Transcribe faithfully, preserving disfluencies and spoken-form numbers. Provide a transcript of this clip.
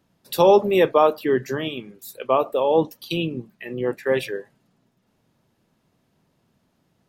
You told me about your dreams, about the old king and your treasure.